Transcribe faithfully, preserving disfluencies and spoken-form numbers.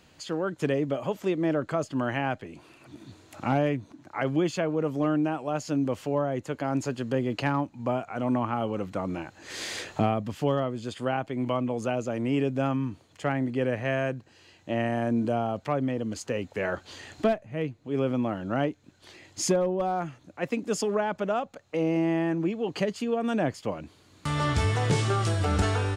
extra work today, but hopefully it made our customer happy. I I wish I would have learned that lesson before I took on such a big account, but I don't know how I would have done that. Uh, before I was just wrapping bundles as I needed them, trying to get ahead, and uh, probably made a mistake there. But hey, we live and learn, right? So uh, I think this will wrap it up, and we will catch you on the next one.